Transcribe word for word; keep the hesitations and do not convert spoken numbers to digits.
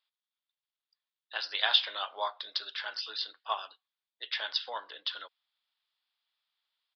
As the astronaut walked into the translucent pod, it transformed into an